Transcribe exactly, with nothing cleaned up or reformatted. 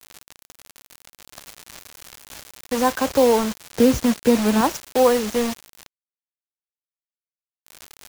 Закатун. Песня в первый раз в поезде.